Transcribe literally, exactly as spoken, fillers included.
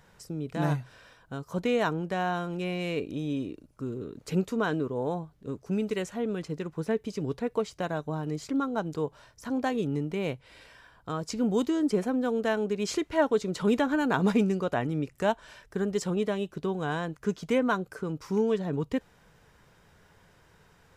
있습니다. 네. 어, 거대 양당의 이 그 쟁투만으로 국민들의 삶을 제대로 보살피지 못할 것이다라고 하는 실망감도 상당히 있는데 어, 지금 모든 제삼 정당들이 실패하고 지금 정의당 하나 남아있는 것 아닙니까? 그런데 정의당이 그동안 그 기대만큼 부응을 잘 못했